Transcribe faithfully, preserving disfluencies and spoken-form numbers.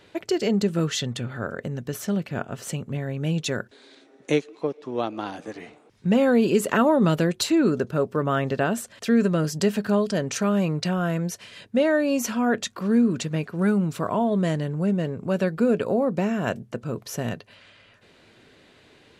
erected in devotion to her in the Basilica of Saint Mary Major. Ecco tua madre. Mary is our mother, too, the Pope reminded us. Through the most difficult and trying times, Mary's heart grew to make room for all men and women, whether good or bad, the Pope said.